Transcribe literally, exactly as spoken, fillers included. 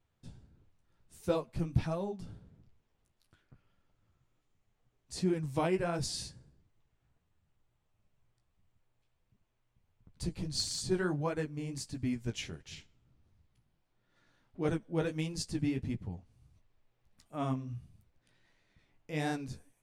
felt compelled to invite us to consider what it means to be the church, what it, what it means to be a people. Um, and